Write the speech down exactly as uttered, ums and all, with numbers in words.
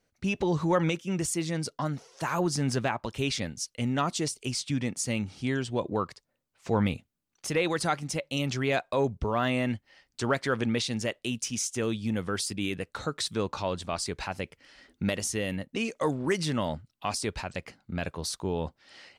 people who are making decisions on thousands of applications and not just a student saying, here's what worked for me. Today, we're talking to Andrea O'Brien, Director of Admissions at A T Still University, the Kirksville College of Osteopathic Medicine, the original osteopathic medical school.